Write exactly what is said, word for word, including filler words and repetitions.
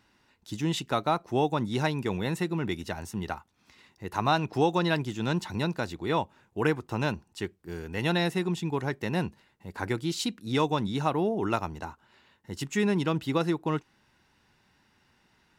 기준 시가가 구억 원 이하인 경우엔 세금을 매기지 않습니다. 다만 구억 원이란 기준은 작년까지고요. 올해부터는 즉 내년에 세금 신고를 할 때는 가격이 십이억 원 이하로 올라갑니다. 집주인은 이런 비과세 요건을